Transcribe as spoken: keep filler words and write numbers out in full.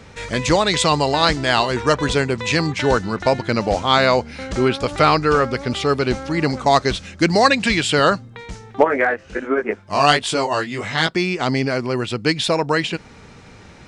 And joining us on the line now is Representative Jim Jordan, Republican of Ohio, who is the founder of the Conservative Freedom Caucus. Good morning to you, sir. Morning, guys. Good to be with you. All right, so are you happy? I mean, uh, there was a big celebration